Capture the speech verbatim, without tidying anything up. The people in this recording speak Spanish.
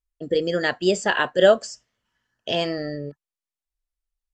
imprimir una pieza aprox en